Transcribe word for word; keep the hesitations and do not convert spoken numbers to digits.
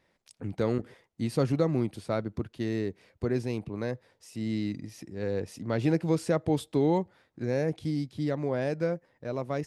Então, isso ajuda muito, sabe? Porque, por exemplo, né? Se, se- eh, se- imagina que você apostou, né, que, que a moeda ela vai